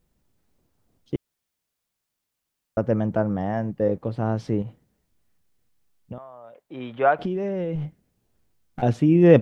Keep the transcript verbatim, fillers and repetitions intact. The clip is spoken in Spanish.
Trate mentalmente, cosas así. No, y yo aquí de, así de